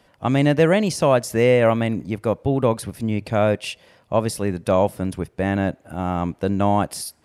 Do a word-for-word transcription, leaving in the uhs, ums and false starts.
I mean, are there any sides there? I mean, you've got Bulldogs with a new coach, obviously the Dolphins with Bennett, um, the Knights